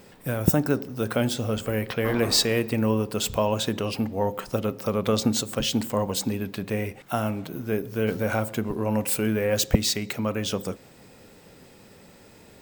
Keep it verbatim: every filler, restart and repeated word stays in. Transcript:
Yeah, I think that the Council has very clearly said, you know, that this policy doesn't work, that it that it isn't sufficient for what's needed today, and they, they, they have to run it through the S P C committees of the